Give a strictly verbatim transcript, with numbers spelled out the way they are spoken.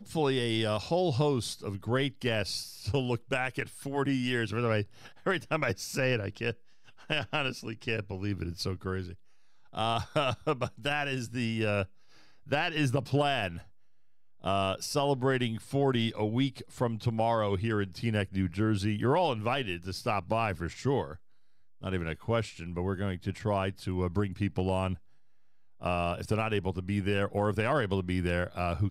hopefully a, a whole host of great guests to look back at forty years. By the way, every time I say it, I can't, I honestly can't believe it. It's so crazy. Uh, but that is the, uh, that is the plan. Uh, celebrating forty a week from tomorrow here in Teaneck, New Jersey. You're all invited to stop by for sure. Not even a question, but we're going to try to uh, bring people on uh, if they're not able to be there, or if they are able to be there, uh, who